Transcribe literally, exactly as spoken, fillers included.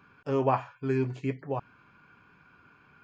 เออว่ะลืมคิดว่ะ